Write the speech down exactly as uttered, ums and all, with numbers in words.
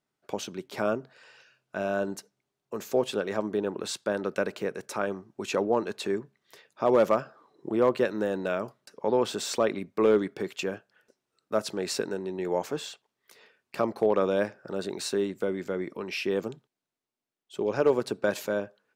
possibly can, and unfortunately haven't been able to spend or dedicate the time which I wanted to. However, we are getting there now. Although it's a slightly blurry picture, that's me sitting in the new office. Camcorder there, and as you can see, very very unshaven. So we'll head over to Betfair